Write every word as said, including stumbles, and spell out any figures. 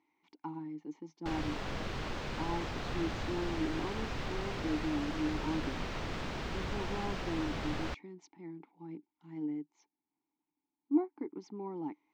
eyes as his daughter, eyes which moved slowly and almost languidly on her eyelid, and her well veiled under transparent white eyelids. Margaret was more like